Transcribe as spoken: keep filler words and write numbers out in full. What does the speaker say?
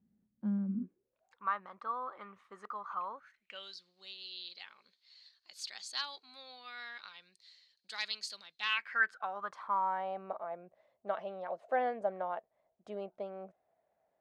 Um, My mental and physical health goes way down. I stress out more. I'm driving so my back hurts all the time. I'm not hanging out with friends. I'm not doing things